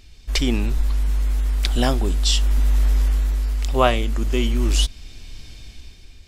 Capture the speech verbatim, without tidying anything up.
Latin language. Why do they use